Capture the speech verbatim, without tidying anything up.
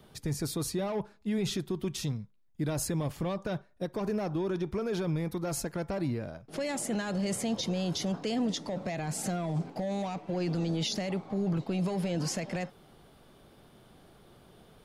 Assistência Social e o Instituto TIM. Iracema Frota é coordenadora de planejamento da Secretaria. Foi assinado recentemente um termo de cooperação com o apoio do Ministério Público envolvendo o secretário